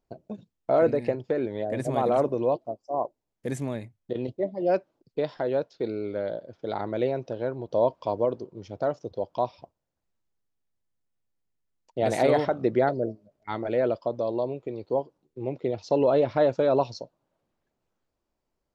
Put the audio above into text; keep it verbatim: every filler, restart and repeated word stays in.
الحوار ده كان كان فيلم كان يعني، اسمه انما ايه؟ كان على اسمه ارض الواقع صعب. كان اسمه ايه؟ لان في حاجات في حاجات في ال- في العمليه انت غير متوقع برضو، مش هتعرف تتوقعها. يعني بس اي هو حد بيعمل عمليه لا قدر الله ممكن يتوق... ممكن يحصل له اي حاجه في اي لحظه.